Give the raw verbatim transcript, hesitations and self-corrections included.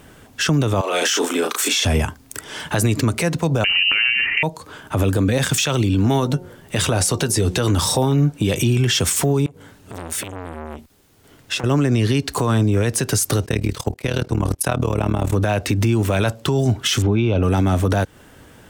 שום דבר לא ישוב להיות כפי שהיה. אז נתמקד פה בחוק, אבל גם באיך אפשר ללמוד איך לעשות את זה יותר נכון, יעיל, שפוי ואפילו. שלום לנירית כהן, יועצת אסטרטגית, חוקרת ומרצה בעולם העבודה העתידי ובעלת טור שבועי על עולם העבודה.